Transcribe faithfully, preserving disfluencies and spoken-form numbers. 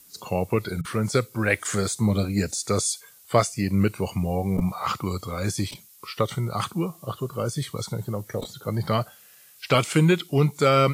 das Corporate Influencer Breakfast moderiert, das fast jeden Mittwochmorgen um acht Uhr dreißig stattfindet. acht Uhr? acht Uhr dreißig? Weiß gar nicht genau, glaubst du gerade nicht da. Stattfindet. Und äh,